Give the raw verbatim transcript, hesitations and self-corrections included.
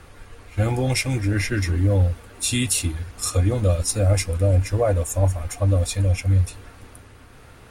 人工生殖是指用机体可用的自然手段之外的方法创造新的生命体。